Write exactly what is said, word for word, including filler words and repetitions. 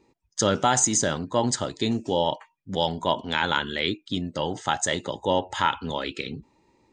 在巴士上，剛才經過旺角雅蘭里，見到發仔哥哥拍外景。